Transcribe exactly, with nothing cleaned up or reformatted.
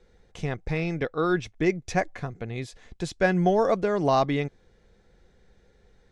campaign to urge big tech companies to spend more of their lobbying